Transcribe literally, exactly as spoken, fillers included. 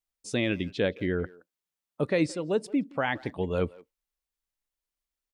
sanity check here. Okay, so let's be practical, though.